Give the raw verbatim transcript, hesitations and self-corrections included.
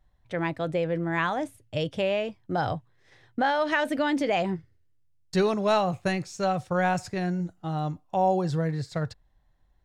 Doctor Michael David Morales, a k a. Mo. Mo, how's it going today? Doing well. Thanks uh, for asking. Um, always ready to start.